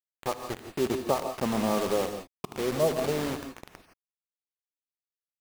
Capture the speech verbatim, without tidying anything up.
see the socks coming out of there. It might be